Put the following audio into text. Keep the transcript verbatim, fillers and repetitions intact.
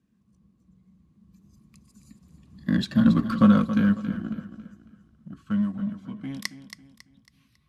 There's kind of a cutout there for your finger when you're flipping it.